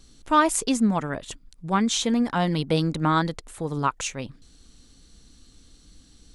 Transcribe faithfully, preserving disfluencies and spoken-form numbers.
Price is moderate, one shilling only being demanded for the luxury.